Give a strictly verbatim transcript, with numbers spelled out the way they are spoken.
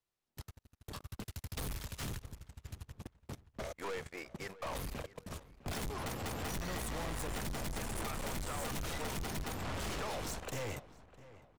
U A V inbound. No swarms of dogs dead.